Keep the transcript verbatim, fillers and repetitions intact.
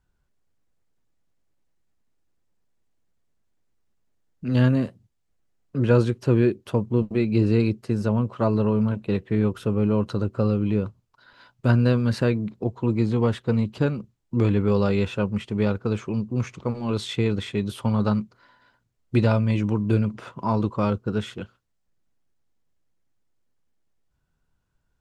Yani birazcık tabii toplu bir geziye gittiği zaman kurallara uymak gerekiyor. Yoksa böyle ortada kalabiliyor. Ben de mesela okul gezi başkanı iken böyle bir olay yaşanmıştı. Bir arkadaş unutmuştuk ama orası şehir dışıydı. Sonradan bir daha mecbur dönüp aldık o arkadaşı.